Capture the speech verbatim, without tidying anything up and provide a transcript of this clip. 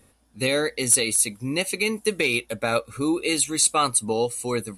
There is a significant debate about who is responsible for the